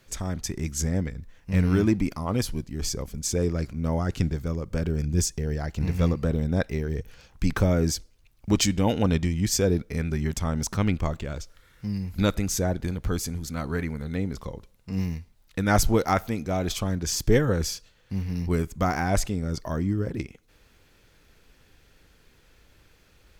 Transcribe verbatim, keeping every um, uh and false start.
time to examine and mm-hmm. really be honest with yourself and say like, no, I can develop better in this area. I can mm-hmm. develop better in that area. Because what you don't want to do, you said it in the Your Time Is Coming podcast, mm. nothing sadder than a person who's not ready when their name is called. Mm. And that's what I think God is trying to spare us mm-hmm. with by asking us, are you ready?